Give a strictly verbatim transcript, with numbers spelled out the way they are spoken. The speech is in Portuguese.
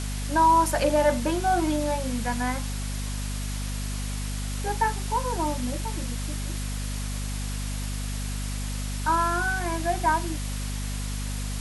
Nossa, ele era bem novinho ainda, né? Você tá com qual é o mesmo, amigo? Ah, é verdade.